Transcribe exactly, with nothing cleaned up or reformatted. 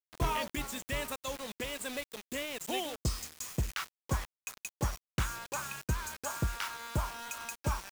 And bitches dance, I throw them bands and make them dance, nigga.